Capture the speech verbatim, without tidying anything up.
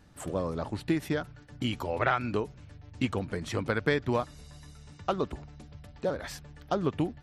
fugado de la justicia y cobrando y con pensión perpetua. Hazlo tú, ya verás, hazlo tú.